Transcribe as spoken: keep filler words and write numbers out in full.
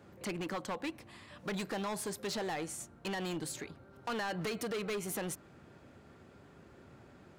technical topic, but you can also specialize in an industry on a day-to-day basis and